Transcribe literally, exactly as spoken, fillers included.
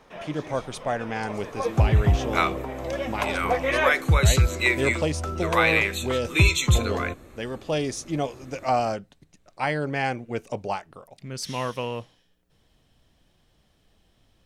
Peter Parker Spider-Man with this biracial uh, Miles you know, Morales, the right questions right? give they you the Thor right answers, lead you to the right. They replace, you know, the, uh, Iron Man with a black girl. Miss Marvel.